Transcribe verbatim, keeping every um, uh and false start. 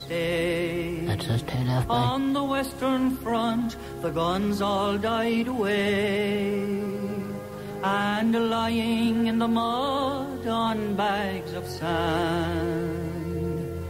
That's us tail off by. On the Western Front, the guns all died away, and lying in the mud on bags of sand,